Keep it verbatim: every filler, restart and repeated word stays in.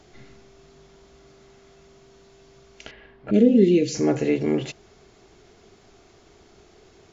Король Лев смотреть мультик.